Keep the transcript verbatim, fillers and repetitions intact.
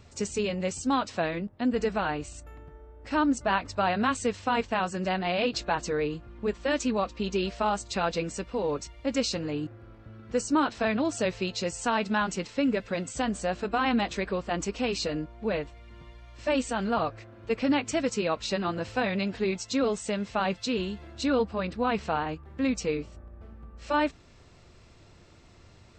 to see in this smartphone, and the device comes backed by a massive five thousand milliamp hour battery, with thirty watt P D fast charging support. Additionally, the smartphone also features side-mounted fingerprint sensor for biometric authentication, with Face Unlock. The connectivity option on the phone includes dual SIM five G, dual-point Wi-Fi, Bluetooth five